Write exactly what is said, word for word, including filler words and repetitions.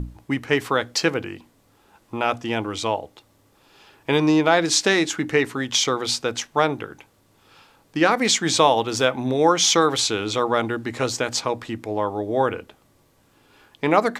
We pay for activity, not the end result. And in the United States, we pay for each service that's rendered. The obvious result is that more services are rendered because that's how people are rewarded. In other